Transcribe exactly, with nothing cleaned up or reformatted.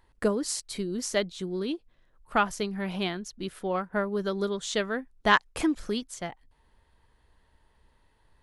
Ghosts too, said Julie, crossing her hands before her with a little shiver. That completes it.